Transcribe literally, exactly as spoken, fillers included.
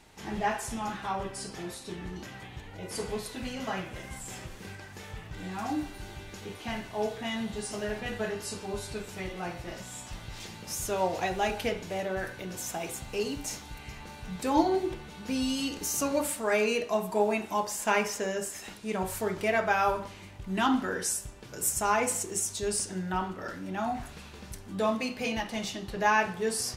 And that's not how it's supposed to be. It's supposed to be like this, you know? It can open just a little bit, but it's supposed to fit like this. So I like it better in the size eight. Don't be so afraid of going up sizes, you know, forget about numbers. Size is just a number, you know? Don't be paying attention to that. Just